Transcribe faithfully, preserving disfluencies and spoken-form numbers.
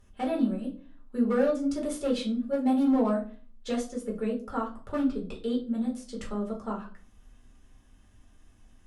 At any rate, we whirled into the station with many more, just as the great clock pointed to eight minutes to twelve o'clock.